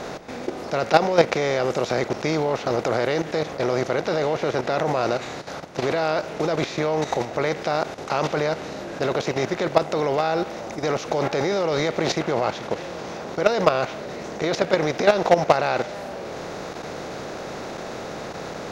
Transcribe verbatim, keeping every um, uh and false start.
tratamos de que a nuestros ejecutivos, a nuestros gerentes en los diferentes negocios de Central Romana tuviera una visión completa, amplia, de lo que significa el Pacto Global y de los contenidos de los diez principios básicos. Pero además, que ellos se permitieran comparar